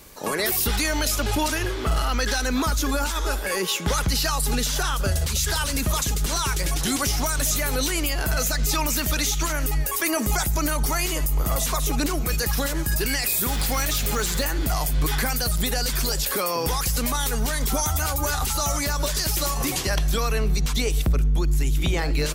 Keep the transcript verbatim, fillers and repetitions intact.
Und jetzt zu dir, Mister Pudding, mit deinem Macho-Gehabe. Ich rock dich aus wie eine Schabe, wie Stalin die Fasche Plage. Du überschreitest hier eine Linie, Sanktionen sind für dich drin. Finger weg von der Ukraine, das war schon genug mit der Krim. Der nächste ukrainische Präsident, auch bekannt als Vitali Klitschko. Boxt in meinem Ringpartner, well, sorry, aber ist so. Diktatoren wie dich verputze ich wie ein Gericht.